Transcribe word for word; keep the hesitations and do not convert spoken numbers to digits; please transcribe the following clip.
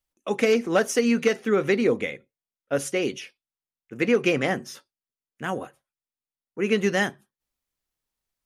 okay, let's say you get through a video game, a stage. The video game ends. Now what? What are you going to do then?